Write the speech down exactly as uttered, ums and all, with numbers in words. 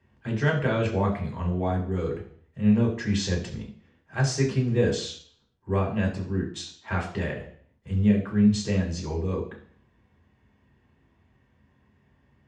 I dreamt I was walking on a wide road, and an oak tree said to me, "Ask the king this, rotten at the roots, half dead, and yet green stands the old oak."